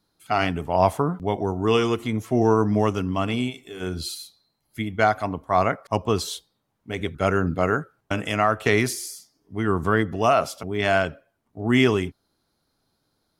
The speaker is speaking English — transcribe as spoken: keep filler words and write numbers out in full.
kind of offer. What we're really looking for more than money is feedback on the product, help us make it better and better. And in our case, we were very blessed. We had really